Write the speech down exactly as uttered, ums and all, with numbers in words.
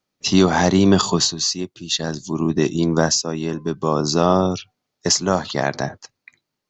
تی و حریم خصوصی پیش از ورود این وسایل به بازار اصلاح گردد.